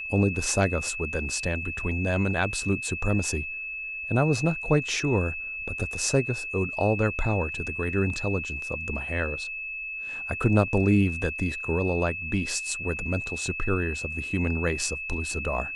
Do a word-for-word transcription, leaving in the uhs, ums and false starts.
Only the Sagoths would then stand between them and absolute supremacy, and I was not quite sure but that the Sagoths owed all their power to the greater intelligence of the Mahars. I could not believe that these gorilla-like beasts were the mental superiors of the human race of Pellucidar.